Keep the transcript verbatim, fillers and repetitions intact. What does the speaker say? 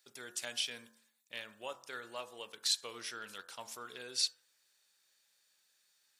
put their attention and what their level of exposure and their comfort is.